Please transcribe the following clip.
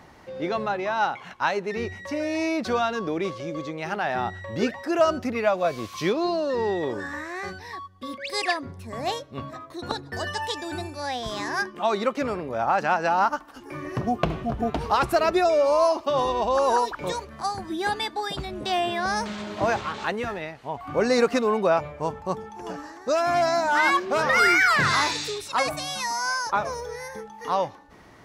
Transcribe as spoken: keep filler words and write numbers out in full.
이건 말이야 아이들이 제일 좋아하는 놀이기구 중에 하나야. 미끄럼틀이라고 하지. 쭉. 아, 미끄럼틀? 응. 그건 어떻게 노는 거예요? 어, 이렇게 노는 거야. 자, 자. 오, 오, 오. 아싸라벼. 어, 좀 어, 위험해 보이는데요. 어, 아, 안 위험해. 어, 원래 이렇게 노는 거야. 어, 어. 아, 아, 아, 아, 조심하세요. 아, 아우.